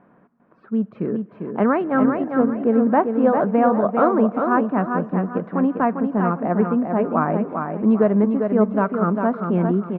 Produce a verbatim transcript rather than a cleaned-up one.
Sweet Tooth. And right now, Missus Fields is giving the best deal available only to podcast listeners. Get twenty-five percent off everything site-wide when you go to mrs fields dot com slash candy